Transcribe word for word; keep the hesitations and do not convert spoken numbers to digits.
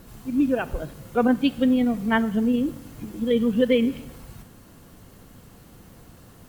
Immillaurables. Com antic venien els nanos a mi, i la il·lusió d'ells